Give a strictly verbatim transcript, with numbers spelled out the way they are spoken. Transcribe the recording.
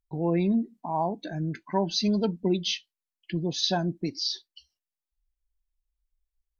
going out and crossing the bridge to the sand pits.